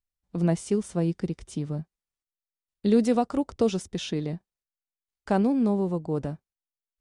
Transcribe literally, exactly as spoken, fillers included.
вносил свои коррективы. Люди вокруг тоже спешили. Канун Нового года.